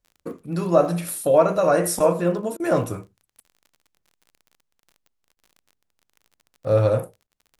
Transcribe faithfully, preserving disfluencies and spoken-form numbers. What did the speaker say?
do lado de fora da Light só vendo o movimento. Aham.